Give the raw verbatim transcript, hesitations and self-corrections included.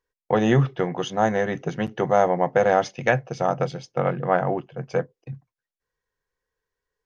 Oli juhtum, kus naine üritas mitu päeva oma perearsti kätte saada, sest tal oli vaja uut retsepti.